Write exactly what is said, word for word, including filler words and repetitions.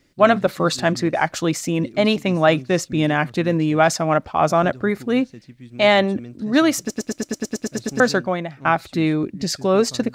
one of the first times we've actually seen anything like this be enacted in the U S. I want to pause on it briefly. And really, are going to have to disclose to the